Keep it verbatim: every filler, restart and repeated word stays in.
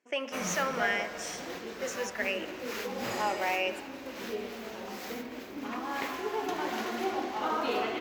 Thank you so much. This was great. All right.